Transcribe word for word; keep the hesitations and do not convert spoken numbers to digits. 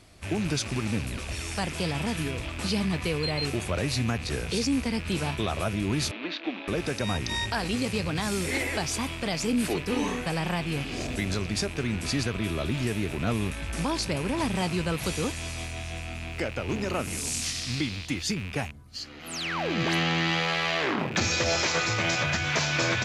Un descobriment. Perquè la ràdio ja no té horari. Ofereix imatges. És interactiva. La ràdio és més completa que mai. A l'Illa Diagonal, passat, present i futur de la ràdio. Fins al dissabte vint-i-sis d'abril a l'Illa Diagonal. Vols veure la ràdio del futur? Catalunya Ràdio. vint-i-cinc anys.